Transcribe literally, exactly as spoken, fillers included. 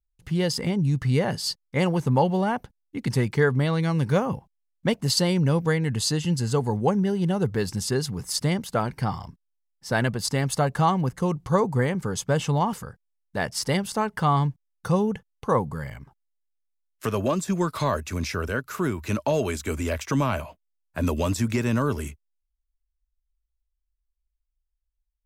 P S and U P S. And with the mobile app, you can take care of mailing on the go. Make the same no-brainer decisions as over one million other businesses with Stamps dot com. Sign up at Stamps dot com with code PROGRAM for a special offer. That's Stamps dot com, code PROGRAM. For the ones who work hard to ensure their crew can always go the extra mile, and the ones who get in early